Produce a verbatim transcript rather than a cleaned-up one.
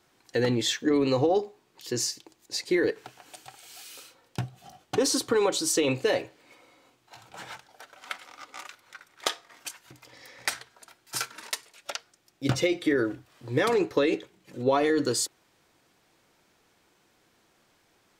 and then you screw in the hole to secure it. This is pretty much the same thing. You take your mounting plate, wire the